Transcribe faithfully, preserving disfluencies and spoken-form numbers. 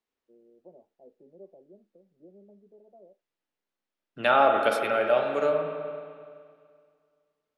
Eh, bueno, al primero caliento, viene el manguito rotador. No, porque si no el hombro.